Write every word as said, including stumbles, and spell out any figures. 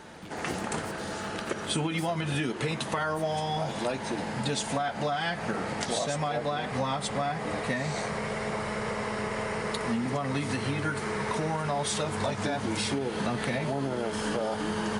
So what do you want me to do? Paint the firewall? I'd like to. Just flat black or semi-black, gloss black? Okay. And you want to leave the heater core and all stuff like that? We should. Okay. I wonder if uh,